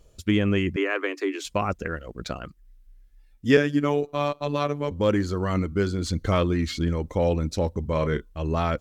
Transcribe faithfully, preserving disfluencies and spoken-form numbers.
be in the, the advantageous spot there in overtime. Yeah, you know, uh, a lot of our buddies around the business and colleagues, you know, call and talk about it a lot.